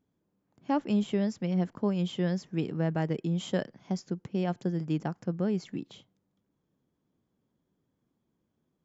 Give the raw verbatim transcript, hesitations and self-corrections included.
health insurance may have co insurance rate whereby the insured has to pay after the deductible is reached